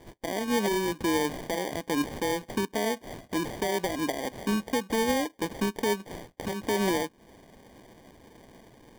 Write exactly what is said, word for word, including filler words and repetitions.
all you need to do is set up and serve people and show them that if you could do it, if you could come from your